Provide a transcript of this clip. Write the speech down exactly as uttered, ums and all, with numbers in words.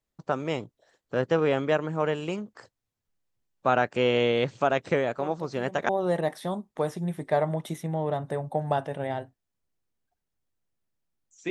también. Entonces te voy a enviar mejor el link para que, para que vea cómo Corto funciona esta carta. tiempo de reacción puede significar muchísimo durante un combate real.